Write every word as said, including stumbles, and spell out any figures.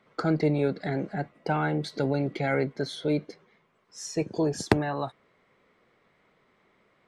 continued, and at times the wind carried the sweet, sickly smell of